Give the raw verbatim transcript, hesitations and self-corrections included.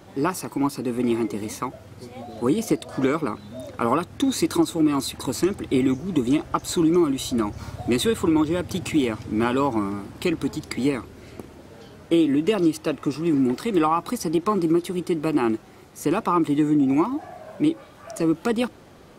Là, ça commence à devenir intéressant. Vous voyez cette couleur-là? Alors là, tout s'est transformé en sucre simple et le goût devient absolument hallucinant. Bien sûr, il faut le manger à la petite cuillère. Mais alors, euh, quelle petite cuillère! Et le dernier stade que je voulais vous montrer, mais alors après, ça dépend des maturités de banane. Celle-là, par exemple, est devenue noire, mais ça ne veut pas dire